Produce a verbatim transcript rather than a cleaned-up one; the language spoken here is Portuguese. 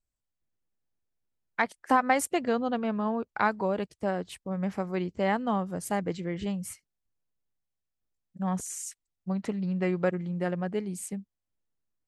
A que tá mais pegando na minha mão agora, que tá, tipo, a minha favorita é a nova, sabe? A Divergência. Nossa, muito linda e o barulhinho dela é uma delícia.